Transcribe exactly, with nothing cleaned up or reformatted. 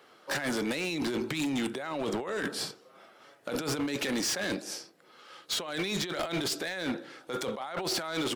kinds of names and beating you down with words. That doesn't make any sense. So I need you to understand that the Bible's telling us